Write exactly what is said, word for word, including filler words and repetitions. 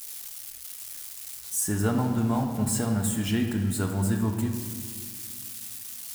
Ces amendements concernent un sujet que nous avons évoqué